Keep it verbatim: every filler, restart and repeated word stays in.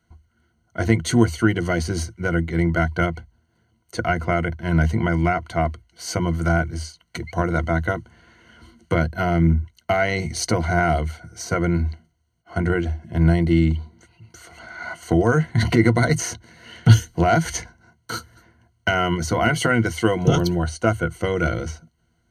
I think, two or three devices that are getting backed up to iCloud, and I think my laptop, some of that is part of that backup. But um, I still have seven hundred ninety-four gigabytes left. Um, so I'm starting to throw more That's... and more stuff at Photos.